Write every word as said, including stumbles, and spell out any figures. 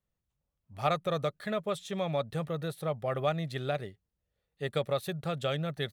ଭାରତର ଦକ୍ଷିଣ ପଶ୍ଚିମ ମଧ୍ୟପ୍ରଦେଶର ବଡ଼ୱାନୀ ଜିଲ୍ଲାରେ ଏକ ପ୍ରସିଦ୍ଧ ଜୈନ ତୀର୍ଥ